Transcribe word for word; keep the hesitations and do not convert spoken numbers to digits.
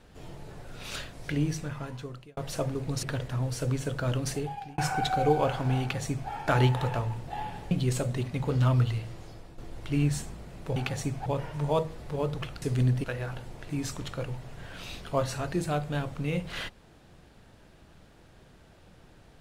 Please मैं हाथ जोड़ के आप सब लोगों से करता हूँ, सभी सरकारों से, प्लीज़ कुछ करो और हमें एक ऐसी तारीख बताओ ये सब देखने को ना मिले। प्लीज़ एक ऐसी बहुत बहुत बहुत दुख से विनती है यार, प्लीज़ कुछ करो। और साथ ही साथ मैं अपने